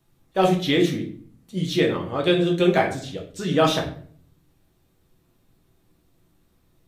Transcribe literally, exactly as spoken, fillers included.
要去截取意见啊，然后就是更改自己啊，自己要想。